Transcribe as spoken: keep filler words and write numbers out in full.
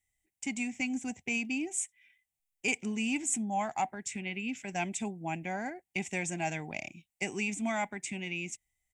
to do things with babies, it leaves more opportunity for them to wonder if there's another way. It leaves more opportunities